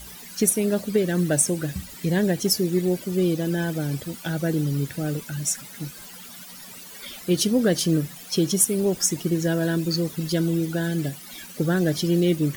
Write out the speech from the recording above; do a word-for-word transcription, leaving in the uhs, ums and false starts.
kisinga kubeera mu Basoga era nga kisuubirwa okubeera n'abantu abali mu mitwalo asatu. Ekibuga kino kye kisinga okusikiriza abalambuzi okujja mu Uganda kubanga kirina ebintu